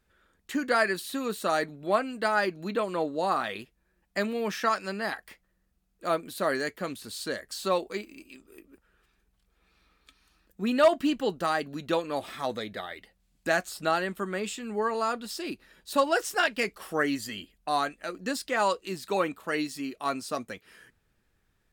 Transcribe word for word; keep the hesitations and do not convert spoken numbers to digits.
Two died of suicide. One died, we don't know why. And one was shot in the neck. I'm um, sorry, that comes to six. So, we know people died. We don't know how they died. That's not information we're allowed to see. So let's not get crazy on... Uh, this gal is going crazy on something.